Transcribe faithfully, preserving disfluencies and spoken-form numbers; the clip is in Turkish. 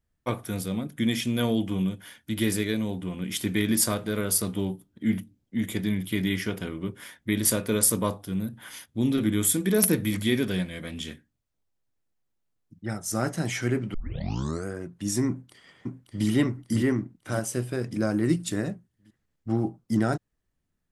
baktığın zaman güneşin ne olduğunu, bir gezegen olduğunu, işte belli saatler arasında doğup ül- ülkeden ülkeye değişiyor tabii bu. Belli saatler arasında battığını, bunu da biliyorsun. Biraz da bilgiye de dayanıyor bence. Ya zaten şöyle bir durum. Ee, Bizim bilim, ilim, felsefe ilerledikçe bu inanç